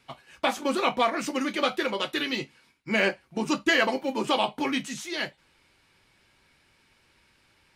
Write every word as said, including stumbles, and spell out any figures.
Parce que bozo la parole sur le qui va tellement va tellement. Mais bozo te ya bango po bozo ba politicien.